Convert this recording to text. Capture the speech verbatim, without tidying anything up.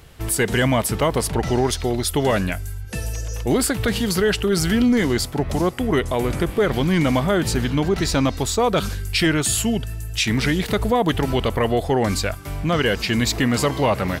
Це пряма цитата з прокурорського листування. Лисих птахів, зрештою, звільнили з прокуратури, але тепер вони намагаються відновитися на посадах через суд. Чим же їх так вабить робота правоохоронця? Навряд чи низькими зарплатами.